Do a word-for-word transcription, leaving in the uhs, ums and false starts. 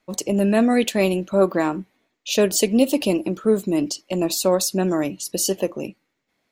in the memory training program showed significant improvement in their source memory specifically.